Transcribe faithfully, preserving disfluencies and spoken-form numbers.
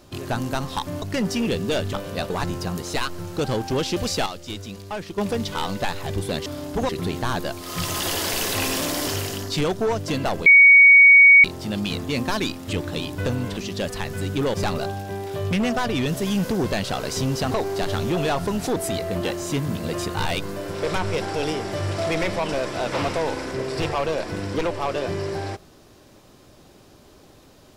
刚刚好。更惊人的，叫两个洼地江的虾，个头着实不小，接近二十公分长，但还不算是，不过是最大的。汽油锅煎到为眼睛的缅甸咖喱就可以登，就是这产自一落香了。缅甸咖喱源自印度，但少了辛香后，加上用料丰富，字也跟着鲜明了起来。เป็นมาเผ็ด curry we make from the tomato chili powder yellow powder